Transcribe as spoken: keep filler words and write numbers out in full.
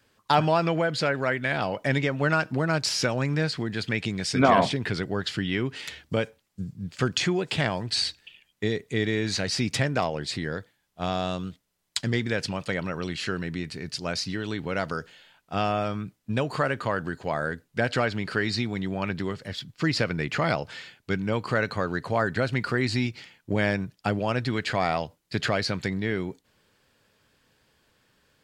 I'm on the website right now. And again, we're not we're not selling this. We're just making a suggestion because no. it works for you. But for two accounts, it, it is, I see ten dollars here. Um, and maybe that's monthly. I'm not really sure. Maybe it's, it's less yearly, whatever. Um, no credit card required. That drives me crazy when you want to do a free seven day trial, but no credit card required. Drives me crazy when I want to do a trial to try something new.